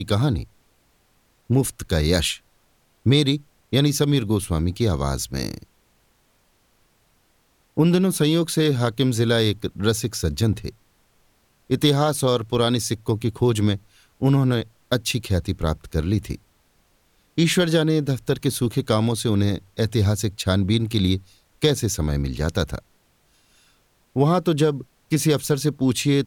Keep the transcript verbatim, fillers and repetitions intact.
کی کہانی مفت کا یش، میری یعنی سمیر گوسوامی کی آواز میں۔ ان دنوں سنیوگ سے حاکم ضلع ایک رسک سجن تھے۔ اتہاس اور پرانے سکوں کی کھوج میں انہوں نے اچھی کھیتی پراپت کر لی تھی۔ ایشور جانے دفتر کے سوکھے کاموں سے انہیں ایتہاسک چھان بین کے لیے کیسے سمے مل جاتا تھا۔ وہاں تو جب کسی افسر سے پوچھئے